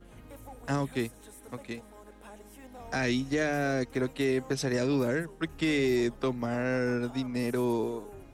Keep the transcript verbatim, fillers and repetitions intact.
Ah, ok, ok. Ahí ya creo que empezaría a dudar porque tomar dinero